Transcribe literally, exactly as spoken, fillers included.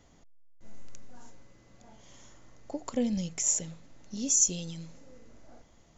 кукрыниксы есенин